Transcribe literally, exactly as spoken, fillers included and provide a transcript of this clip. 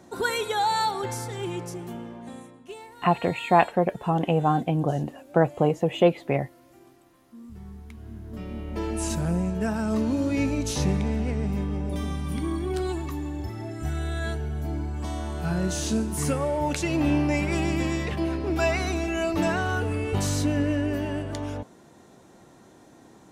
After Stratford-upon-Avon, England, birthplace of Shakespeare.